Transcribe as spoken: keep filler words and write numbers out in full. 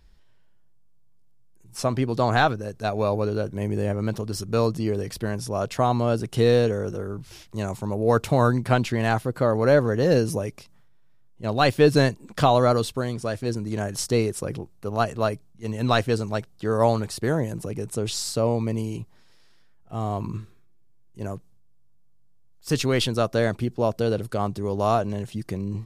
some people don't have it that, that well, whether that maybe they have a mental disability or they experienced a lot of trauma as a kid or they're, you know, from a war-torn country in Africa or whatever it is. Like, you know, life isn't Colorado Springs. Life isn't the United States. Like the light, like, and, and life isn't like your own experience. Like it's, there's so many, um, you know, situations out there and people out there that have gone through a lot. And then if you can